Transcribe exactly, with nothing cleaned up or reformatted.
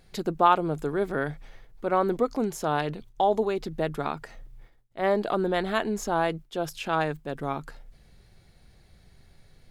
to the bottom of the river, but on the Brooklyn side, all the way to bedrock, and on the Manhattan side, just shy of bedrock.